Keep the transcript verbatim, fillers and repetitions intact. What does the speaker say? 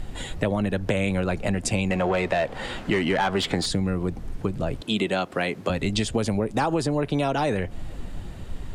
that wanted to bang or like entertain in a way that your your average consumer would would like eat it up, right? But it just wasn't work. That wasn't working out either.